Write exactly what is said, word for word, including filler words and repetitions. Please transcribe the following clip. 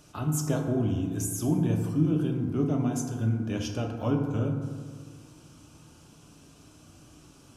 Ansgar Ohly ist Sohn der früheren Bürgermeisterin der Stadt Olpe.